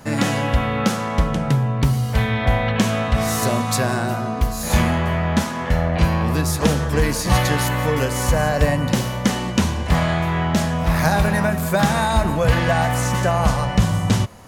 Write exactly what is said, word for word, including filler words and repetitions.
Sometimes this whole place is just full of sad endings. I haven't even found where life starts.